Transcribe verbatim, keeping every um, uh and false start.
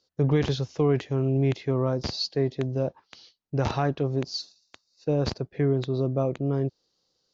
the greatest authority on meteorites, stated that the height of its first appearance was about nine